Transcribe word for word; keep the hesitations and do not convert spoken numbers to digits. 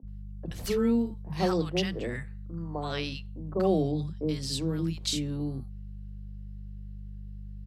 through Hello Gender, my goal is really to